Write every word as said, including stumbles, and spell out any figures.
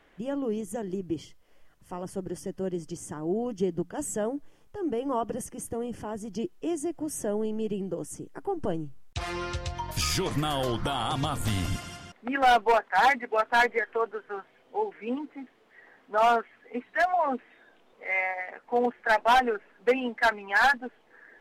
E a Luísa Libich fala sobre os setores de saúde e educação, também obras que estão em fase de execução em Mirim Doce. Acompanhe. Jornal da Amave. Mila, boa tarde. Boa tarde a todos os ouvintes. Nós estamos é, com os trabalhos bem encaminhados